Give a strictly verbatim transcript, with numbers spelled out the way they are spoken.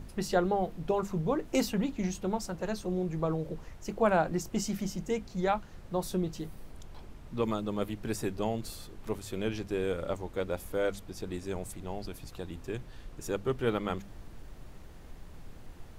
spécialement dans le football, et celui qui justement s'intéresse au monde du ballon rond. C'est quoi la, les spécificités qu'il y a dans ce métier? Dans ma, dans ma vie précédente professionnelle, j'étais avocat d'affaires spécialisé en finance et fiscalité. Et c'est à peu près la même